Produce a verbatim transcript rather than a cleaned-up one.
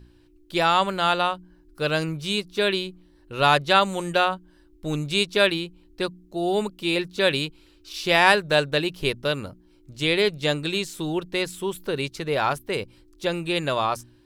क्याम नाला, करंजी झड़ी, राजामुंडा, पुंजी झड़ी ते कोमकेल झड़ी शैल दलदली खेतर न जेह्‌ड़े जंगली सूर ते सुस्त रिच्छ दे आस्तै चंगे नवास न।